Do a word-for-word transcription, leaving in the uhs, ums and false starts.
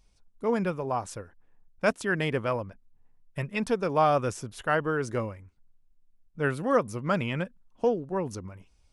Go into the law, sir. That's your native element. And enter the law the subscriber is going. There's worlds of money in it, whole worlds of money.